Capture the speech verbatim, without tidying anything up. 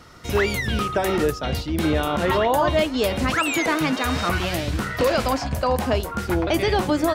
这一季单一的沙西米啊，还有我的野餐，他们就在汉江旁边而已，所有东西都可以做。哎，这个不错。